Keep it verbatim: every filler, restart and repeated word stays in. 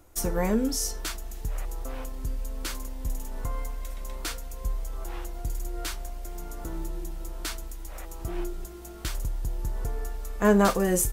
the rims. And that was